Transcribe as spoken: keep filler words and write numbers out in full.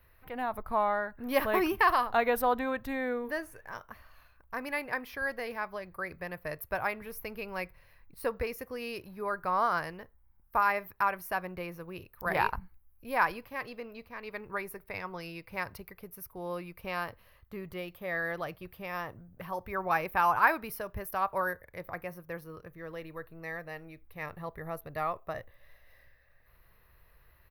can have a car. Yeah, like, yeah. I guess I'll do it too. This, uh, I mean, I, I'm sure they have like great benefits, but I'm just thinking like, so basically you're gone five out of seven days a week, right? Yeah. Yeah, you can't even you can't even raise a family. You can't take your kids to school. You can't do daycare. Like, you can't help your wife out. I would be so pissed off. Or if I guess if there's a, if you're a lady working there, then you can't help your husband out. But